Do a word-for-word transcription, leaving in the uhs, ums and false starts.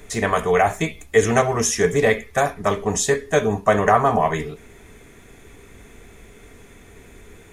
cinematogràfic és una evolució directa del concepte d'un panorama mòbil.